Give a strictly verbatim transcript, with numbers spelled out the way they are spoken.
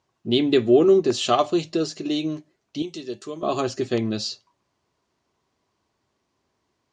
Neben der Wohnung des Scharfrichters gelegen, diente der Turm auch als Gefängnis.